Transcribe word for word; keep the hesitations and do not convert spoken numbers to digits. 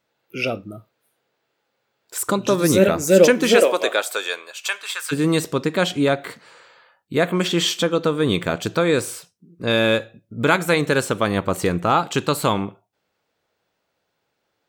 Żadna. Skąd to wynika? Zero, zero, z czym ty się zerowa. spotykasz codziennie? Z czym ty się codziennie spotykasz i jak, jak myślisz, z czego to wynika? Czy to jest e, brak zainteresowania pacjenta? Czy to są